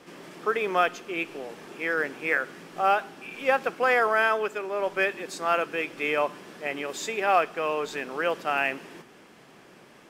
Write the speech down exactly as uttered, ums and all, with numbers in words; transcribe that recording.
pretty much equal here and here. Uh, you have to play around with it a little bit. It's not a big deal, and you'll see how it goes in real time.